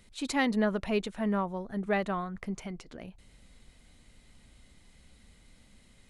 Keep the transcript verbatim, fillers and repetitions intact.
She turned another page of her novel and read on contentedly.